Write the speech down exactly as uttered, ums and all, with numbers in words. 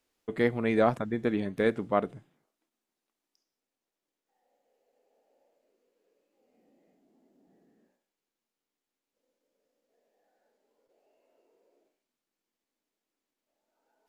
Creo que es una idea bastante inteligente de tu parte.